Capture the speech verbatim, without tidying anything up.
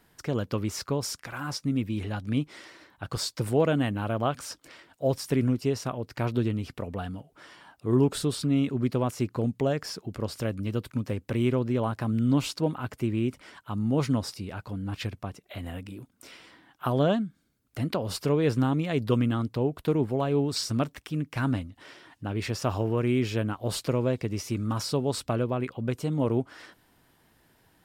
letovisko s krásnymi výhľadmi, ako stvorené na relax, odstrihnutie sa od každodenných problémov. Luxusný ubytovací komplex uprostred nedotknutej prírody láka množstvom aktivít a možností, ako načerpať energiu. Ale tento ostrov je známy aj dominantou, ktorú volajú Smrtkin kameň. Navyše sa hovorí, že na ostrove kedysi masovo spaľovali obete moru.